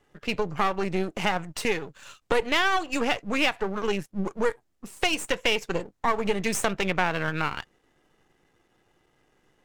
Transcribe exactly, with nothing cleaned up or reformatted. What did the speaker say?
people probably do have too. But now you ha- we have to really, we're face to face with it. Are we going to do something about it or not?